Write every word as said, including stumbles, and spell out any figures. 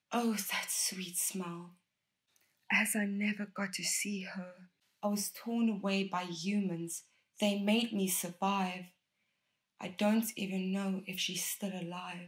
Oh, that sweet smile. As I never got to see her, I was torn away by humans. They made me survive. I don't even know if she's still alive.